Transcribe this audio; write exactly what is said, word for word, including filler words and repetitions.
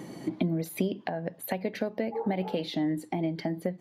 in receipt of psychotropic medications and intensive